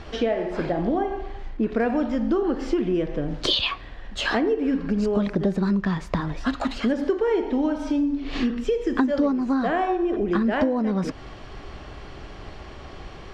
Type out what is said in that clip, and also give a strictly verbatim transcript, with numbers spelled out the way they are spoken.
Возвращаются домой и проводят дома все лето. Киря, они вьют гнезда. Сколько до звонка осталось? Откуда я? Наступает осень, и птицы Антонова, целыми стаями улетают. Антонова.